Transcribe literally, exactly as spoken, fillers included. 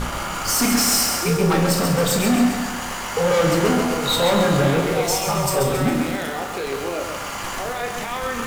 six into minus one percent overall zero, solve and value x comes out.